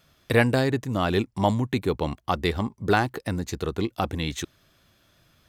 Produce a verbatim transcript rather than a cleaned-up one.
രണ്ടായിരത്തി നാലിൽ മമ്മൂട്ടിക്കൊപ്പം അദ്ദേഹം ബ്ലാക്ക് എന്ന ചിത്രത്തിൽ അഭിനയിച്ചു.